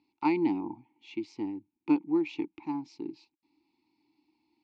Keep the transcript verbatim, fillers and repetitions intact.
"I know," she said, "but worship passes."